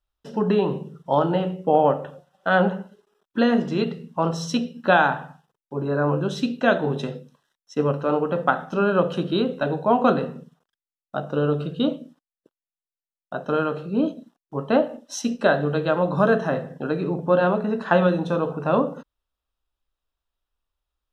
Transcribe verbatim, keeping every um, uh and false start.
pudding on a pot and placed it on sikka Odia रा जो सिक्का कहूचे से वर्तमान गोटे पात्र रे रखी कि ताको कोन कले पात्र रे रखी कि पात्र रे रखी कि गोटे सिक्का जोटा कि हम घरे थाए जोटा कि ऊपर हम किसी खाइबा जिंस रखु थाउ